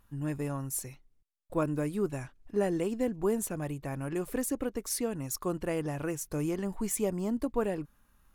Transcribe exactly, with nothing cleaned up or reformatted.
nueve once. Cuando ayuda, la ley del buen samaritano le ofrece protecciones contra el arresto y el enjuiciamiento por algún